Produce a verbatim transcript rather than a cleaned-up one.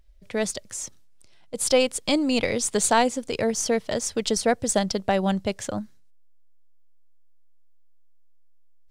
characteristics. It states, in meters, the size of the Earth's surface, which is represented by one pixel.